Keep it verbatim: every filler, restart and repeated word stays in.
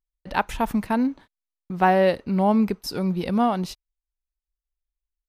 abschaffen kann, weil Normen gibt es irgendwie immer und ich